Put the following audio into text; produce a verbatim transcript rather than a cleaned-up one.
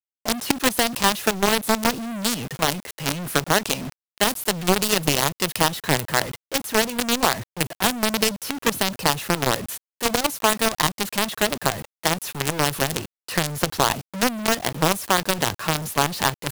and two percent cash rewards on what you need, like paying for parking. That's the beauty of the Active Cash credit card. It's ready when you are, with unlimited two percent cash rewards. The Wells Fargo Active Cash credit card. That's real life ready. Terms apply. Learn more at wells fargo dot com slash active.